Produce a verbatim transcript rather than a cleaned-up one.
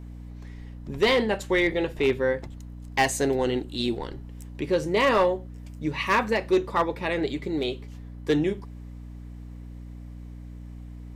then that's where you're going to favor S N one and E one. Because now you have that good carbocation that you can make. The new